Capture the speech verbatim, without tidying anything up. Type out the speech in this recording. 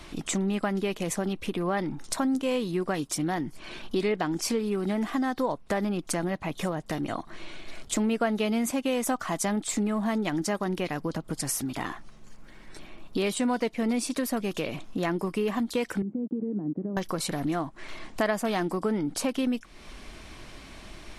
중미 관계 개선이 필요한 천 개의 이유가 있지만 이를 망칠 이유는 하나도 없다는 입장을 밝혀왔다며 중미 관계는 세계에서 가장 중요한 양자 관계라고 덧붙였습니다. 이에 슈머 대표는 시 주석에게 양국이 함께 금세기를 만들어갈 것이라며 따라서 양국은 책임 있고